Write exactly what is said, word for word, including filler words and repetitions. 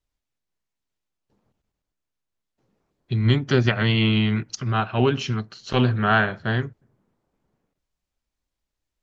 ان انت يعني ما حاولش انك تتصالح معاه، فاهم؟